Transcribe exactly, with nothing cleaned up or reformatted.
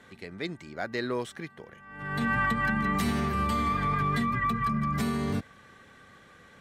inventiva dello scrittore.